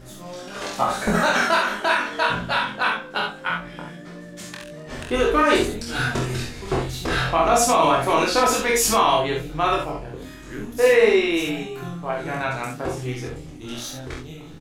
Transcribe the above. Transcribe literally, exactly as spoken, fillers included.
You look great. Right, that smile, mate. Come on, let's show us a big smile, you motherfucker. Hey! Right, you're going out now and face the music.